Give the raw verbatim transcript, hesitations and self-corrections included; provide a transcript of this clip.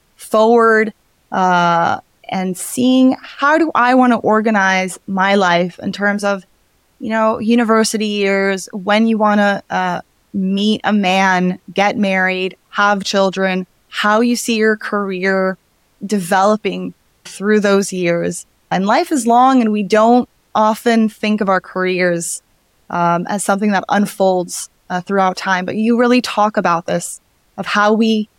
forward uh, and seeing how do I want to organize my life in terms of, you know, university years, when you want to uh, meet a man, get married, have children, how you see your career developing through those years. And life is long, and we don't often think of our careers um, as something that unfolds uh, throughout time. But you really talk about this, of how we